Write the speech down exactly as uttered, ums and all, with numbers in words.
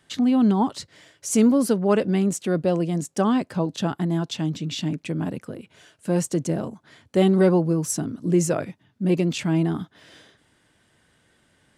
or not, symbols of what it means to rebel against diet culture are now changing shape dramatically. First Adele, then Rebel Wilson, Lizzo, Meghan Trainor.